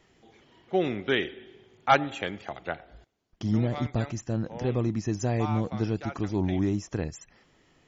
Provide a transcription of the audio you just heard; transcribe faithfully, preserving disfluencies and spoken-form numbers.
Kina i Pakistan trebali bi se zajedno držati kroz oluje i stres.